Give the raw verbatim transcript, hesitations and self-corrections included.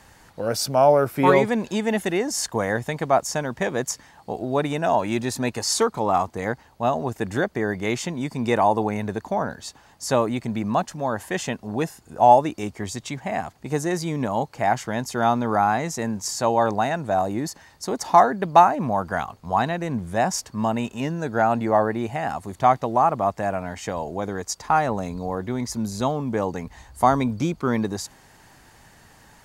or a smaller field. Or even, even if it is square, think about center pivots. What do you know? You just make a circle out there. Well, with the drip irrigation, you can get all the way into the corners. So you can be much more efficient with all the acres that you have. Because as you know, cash rents are on the rise and so are land values. So it's hard to buy more ground. Why not invest money in the ground you already have? We've talked a lot about that on our show, whether it's tiling or doing some zone building, farming deeper into this.